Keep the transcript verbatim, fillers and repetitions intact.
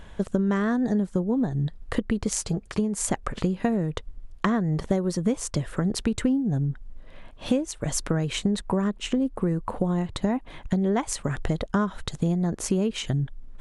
of the man and of the woman could be distinctly and separately heard, and there was this difference between them. His respirations gradually grew quieter and less rapid after the enunciation.